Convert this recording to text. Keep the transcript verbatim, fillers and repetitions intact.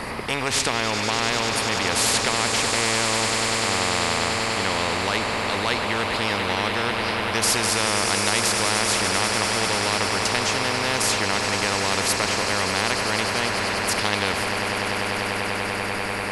English style milds, maybe a Scotch ale, uh, you know, a light, a light European lager. This is a, a nice glass. You're not going to hold a lot of retention in this. You're not going to get a lot of special aromatic or anything. It's kind of